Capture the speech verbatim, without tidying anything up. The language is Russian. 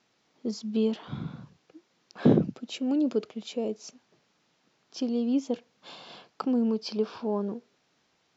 сбер почему не подключается телевизор к моему телефону